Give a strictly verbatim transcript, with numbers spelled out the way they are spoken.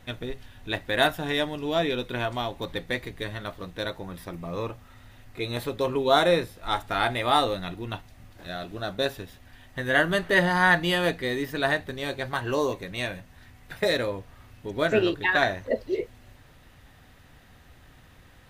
La Esperanza se llama un lugar y el otro se llama Ocotepeque, que es en la frontera con El Salvador, que en esos dos lugares hasta ha nevado en algunas, en algunas veces. Generalmente es esa nieve que dice la gente, nieve que es más lodo que nieve, pero pues bueno, sí, es lo que cae.